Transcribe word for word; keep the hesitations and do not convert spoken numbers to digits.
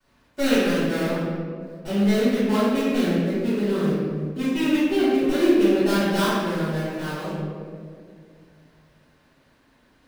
Sorry, and then to one thing and keep it on. You see, we can't do anything without a doctor on our side.